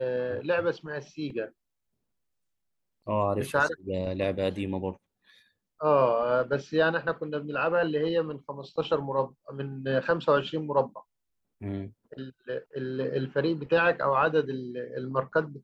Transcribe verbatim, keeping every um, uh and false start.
لعبة اسمها السيجا. اه مش عارفها، عارف. السيجا لعبة قديمة برضه. اه بس يعني احنا كنا بنلعبها اللي هي من خمستاشر مربع، من خمسة وعشرين مربع. مم. ال- ال- الفريق بتاعك او عدد ال- الماركات